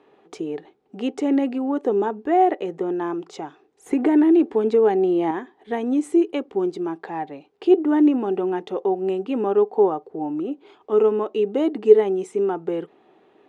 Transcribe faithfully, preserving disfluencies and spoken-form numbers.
tir. Gite ne giwuotho maber e dho nam cha. Sigana ni puonjowa niya, ranyisi e puonj makare. Kidwa ni mondo ng'ato ong'e gimoro koa kuomi, oromo ibed gi ranyisi maber.